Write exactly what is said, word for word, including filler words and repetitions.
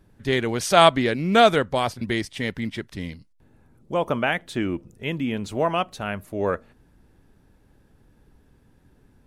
Data Wasabi, another Boston-based championship team. Welcome back to Indians warm-up time for